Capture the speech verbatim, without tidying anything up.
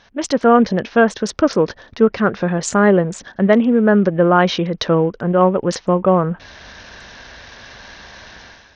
Mister Thornton at first was puzzled to account for her silence, and then he remembered the lie she had told and all that was foregone.